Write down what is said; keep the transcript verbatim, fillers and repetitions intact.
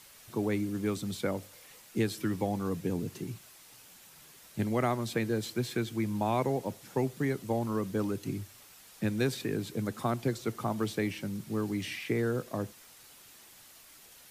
The way he reveals himself is through vulnerability. And what I'm going to say this, this is we model appropriate vulnerability. And this is in the context of conversation where we share our